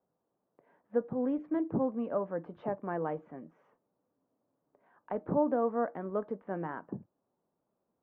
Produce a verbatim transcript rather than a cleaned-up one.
The policeman pulled me over to check my license. I pulled over and looked at the map.